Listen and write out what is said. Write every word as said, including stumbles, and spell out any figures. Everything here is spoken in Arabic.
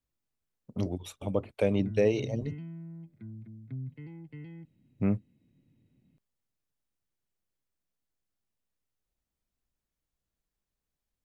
وصاحبك التاني اتضايق يعني؟ مم.